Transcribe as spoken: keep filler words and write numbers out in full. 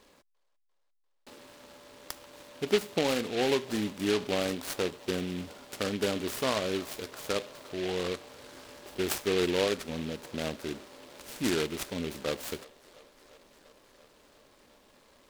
At this point, all of the gear blanks have been turned down to size except for this very large one that's mounted here. This one is about six